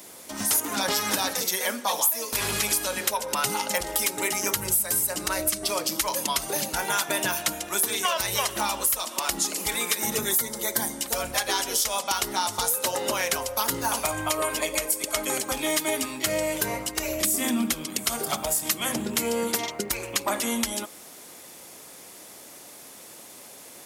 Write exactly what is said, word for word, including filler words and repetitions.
D J Empower, still in the mix, the pop man. M King, Radio Princess, and Mighty George Rock man. Anna Bena, Rosie, Yaka, what's up, man? Giddy giddy, the sing your kind. Don't that the show banka, Pastor Moeno, Banka. I'm around like it's the Cote Belemende. It's in the Cote Abasimende.